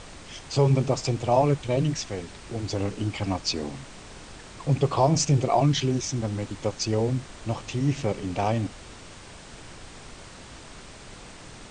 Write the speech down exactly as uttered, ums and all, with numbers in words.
sondern das zentrale Trainingsfeld unserer Inkarnation. Und du kannst in der anschließenden Meditation noch tiefer in dein